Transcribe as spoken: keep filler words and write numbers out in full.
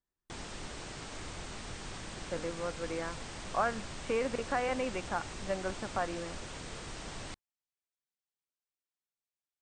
चलिए बहुत बढ़िया। और शेर देखा या नहीं देखा जंगल सफारी में?